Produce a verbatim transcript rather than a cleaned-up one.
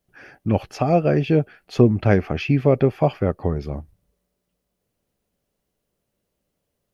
noch zahlreiche, zum Teil verschieferte Fachwerkhäuser.